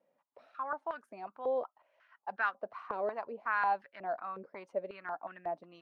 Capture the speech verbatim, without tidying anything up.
powerful example about the power that we have in our own creativity and our own imagination